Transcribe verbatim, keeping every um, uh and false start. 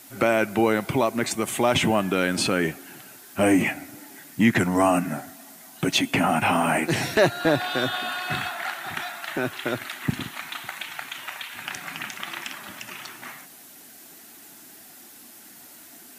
bad boy and pull up next to the Flash one day and say, hey, you can run, but you can't hide.